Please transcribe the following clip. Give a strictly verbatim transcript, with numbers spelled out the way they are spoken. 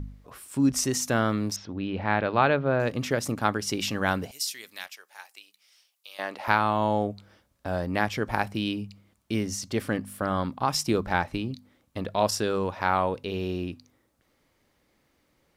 food systems. We had a lot of uh, interesting conversation around the history of naturopathy and how uh, naturopathy is different from osteopathy, and also how a